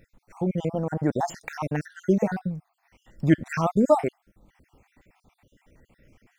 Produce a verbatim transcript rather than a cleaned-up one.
พรุ่งนี้เป็นวันหยุดราชการนะหรือยังหยุดเท้าด้วย